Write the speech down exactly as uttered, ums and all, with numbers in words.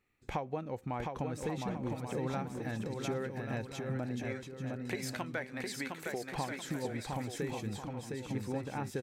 Part one of my part conversation with Olaf and Jared at MoneyNet. Please come back next week for part two of this conversation. If you want to ask